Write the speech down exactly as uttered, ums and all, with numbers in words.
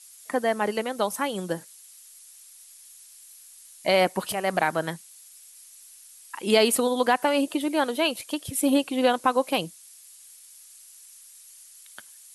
Cadê a Marília Mendonça ainda? É, porque ela é braba, né? E aí, em segundo lugar, tá o Henrique e Juliano. Gente, o que que esse Henrique e Juliano pagou quem?